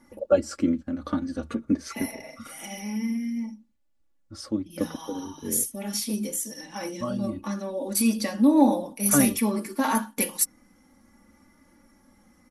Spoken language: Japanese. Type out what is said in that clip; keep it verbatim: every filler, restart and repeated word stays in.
大好きみたいな感じだったんですけど、へえ。そういっいやたところー、で、素晴らしいです。はい。ではい、もあの、おじいちゃんの英はい。才教育があってこそ